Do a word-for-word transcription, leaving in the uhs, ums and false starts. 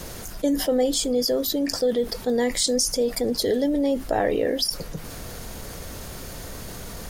Information is also included on actions taken to eliminate barriers.